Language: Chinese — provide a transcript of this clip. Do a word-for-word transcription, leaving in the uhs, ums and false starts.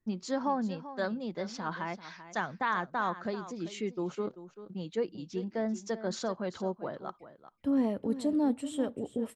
你之后你等你的小孩长大到可以自己去读书，你就已经跟这个社会脱轨了。对，我真的就是我我